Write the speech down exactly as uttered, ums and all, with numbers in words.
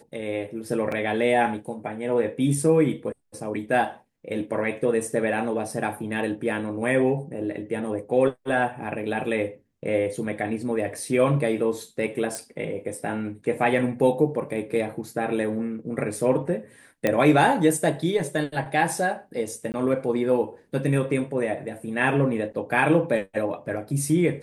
eh, se lo regalé a mi compañero de piso y pues ahorita el proyecto de este verano va a ser afinar el piano nuevo, el, el piano de cola, arreglarle eh, su mecanismo de acción, que hay dos teclas eh, que están, que fallan un poco porque hay que ajustarle un, un resorte. Pero ahí va, ya está aquí, ya está en la casa. Este, no lo he podido, no he tenido tiempo de, de afinarlo ni de tocarlo, pero, pero aquí sigue.